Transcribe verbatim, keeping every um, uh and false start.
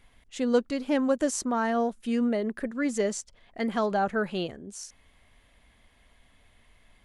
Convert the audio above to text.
She looked at him with a smile few men could resist and held out her hands.